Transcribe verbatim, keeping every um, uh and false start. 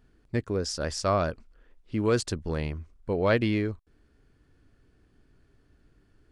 Nicholas, I saw it. He was to blame, but why do you...